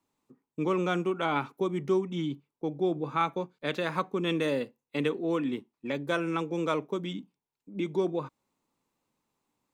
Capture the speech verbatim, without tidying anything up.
ngol ganduɗa koɓi dowɗi ko goobu haako ete hakkunde nde e nde olli leggal nangungal koɓi ɗi goobu